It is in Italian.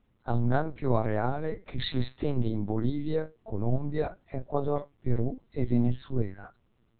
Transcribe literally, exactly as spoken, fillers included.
Ha un ampio areale che si estende in Bolivia, Colombia, Ecuador, Perù e Venezuela.